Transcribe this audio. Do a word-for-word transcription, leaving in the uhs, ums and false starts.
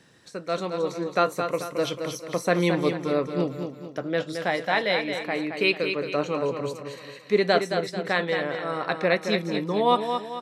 Что должно было взлетаться просто даже по, по самим вот, ну, ну, там между Sky Italia и Sky ю кей, как бы должно было просто передаться новостниками оперативнее, но